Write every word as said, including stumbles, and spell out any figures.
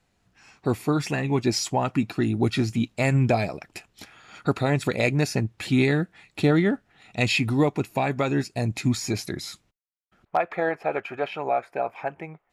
Her first language is Swampy Cree, which is the N dialect. Her parents were Agnes and Pierre Carrier, and she grew up with five brothers and two sisters. My parents had a traditional lifestyle of hunting,